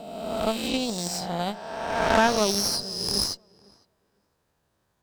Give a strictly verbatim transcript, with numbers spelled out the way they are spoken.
Fala isso.